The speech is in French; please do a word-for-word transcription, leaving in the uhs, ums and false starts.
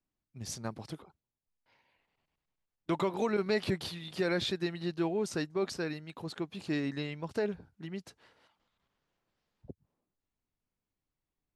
Mais c'est n'importe quoi. Donc en gros, le mec qui, qui a lâché des milliers d'euros, sa hitbox, elle est microscopique et il est immortel, limite.